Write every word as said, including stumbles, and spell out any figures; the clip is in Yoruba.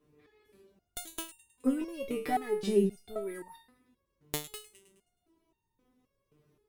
Orílẹ̀-èdè Ghana jẹ́ ibi tó rẹwà.